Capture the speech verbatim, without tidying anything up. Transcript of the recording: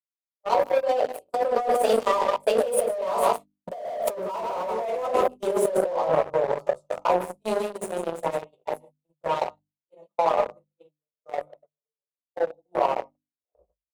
A lot of freeways doesn't wear the same hat, same face as everyone else. But for my body right now, it feels as though I'm on a roller coaster. I'm feeling the same anxiety as if you got in a car with a whole lot.